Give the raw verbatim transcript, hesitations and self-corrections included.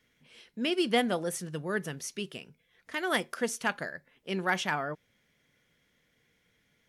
Maybe then they'll listen to the words I'm speaking. Kind of like Chris Tucker in Rush Hour.